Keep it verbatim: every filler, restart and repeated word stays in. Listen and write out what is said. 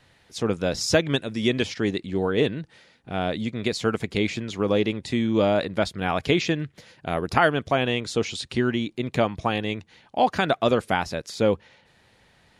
sort of the segment of the industry that you're in. Uh, you can get certifications relating to uh, investment allocation, uh, retirement planning, Social Security, income planning, all kind of other facets. So